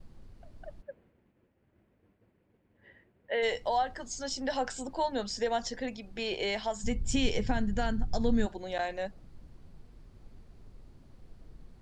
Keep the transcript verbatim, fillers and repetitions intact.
Eee, o arkadaşına şimdi haksızlık olmuyor mu? Süleyman Çakır gibi bir e, Hazreti Efendi'den alamıyor bunu yani.